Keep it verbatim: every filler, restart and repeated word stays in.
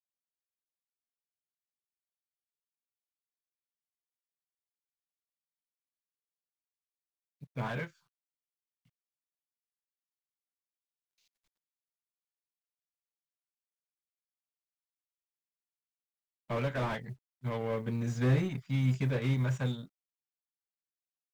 أنت عارف؟ أقول لك على حاجة. هو بالنسبة لي في كده إيه مثل